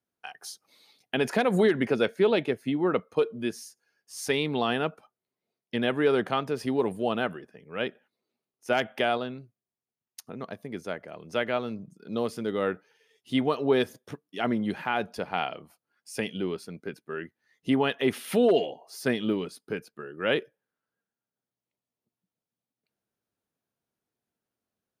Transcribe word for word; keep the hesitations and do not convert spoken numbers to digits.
X. And it's kind of weird because I feel like if he were to put this same lineup in every other contest, he would have won everything, right? Zach Gallen, I don't know, I think it's Zach Gallen. Zach Gallen, Noah Syndergaard. He went with, I mean, you had to have Saint Louis and Pittsburgh. He went a full Saint Louis, Pittsburgh, right?